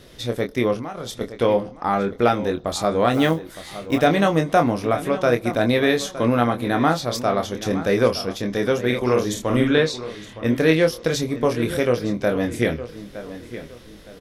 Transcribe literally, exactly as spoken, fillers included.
efectivos más respecto al plan del pasado año y también aumentamos la flota de quitanieves con una máquina más hasta las ochenta y dos, ochenta y dos vehículos disponibles, entre ellos tres equipos ligeros de intervención.